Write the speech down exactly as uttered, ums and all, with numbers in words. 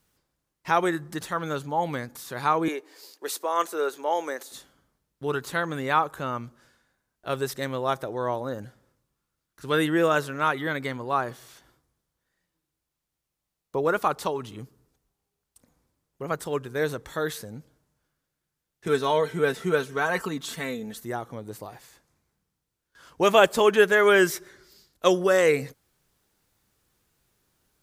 How we determine those moments, or how we respond to those moments, will determine the outcome of this game of life that we're all in. Because whether you realize it or not, you're in a game of life. But what if I told you, what if I told you there's a person who has, all, who has, who has radically changed the outcome of this life? What if I told you that there was a way